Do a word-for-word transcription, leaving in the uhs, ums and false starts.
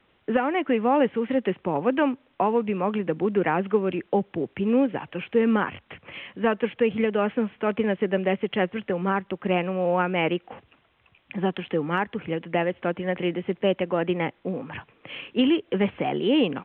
Za one koji vole susrete s povodom, ovo bi mogli da budu razgovori o Pupinu zato što je mart. Zato što je hiljadu osamsto sedamdeset četvrte. u martu krenuo u Ameriku. Zato što je u martu hiljadu devetsto trideset pete. godine umro. Ili veselije i